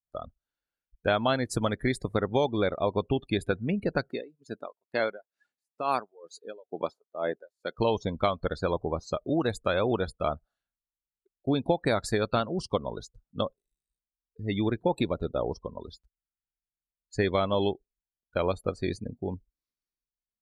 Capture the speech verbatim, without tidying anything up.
vastaan. Tämä mainitsemani Christopher Vogler alkoi tutkia sitä, että minkä takia ihmiset alkoi käydä Star Wars-elokuvassa tai tässä Close Encounters-elokuvassa uudestaan ja uudestaan, kuin kokeakseen jotain uskonnollista. No, he juuri kokivat jotain uskonnollista. Se ei vaan ollut tällaista siis niin kuin